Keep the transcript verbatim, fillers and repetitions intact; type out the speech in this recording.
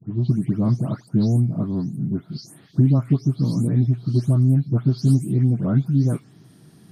versuche die gesamte Aktion, also des Klimaschutzes und Ähnliches zu diffamieren. Das ist für mich eben eine Grenze, die